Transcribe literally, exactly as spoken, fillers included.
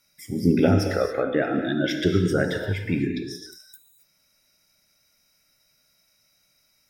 Großen Glaskörper, der an einer Stirnseite verspiegelt ist.